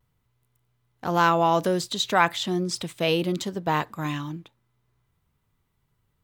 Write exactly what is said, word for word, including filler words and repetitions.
Allow all those distractions to fade into the background.